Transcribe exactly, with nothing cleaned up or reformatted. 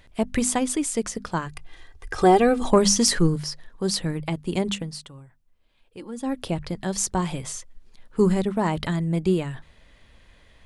At precisely six o'clock, the clatter of horses' hoofs was heard at the entrance door. It was our captain of Spahis, who had arrived on Medea.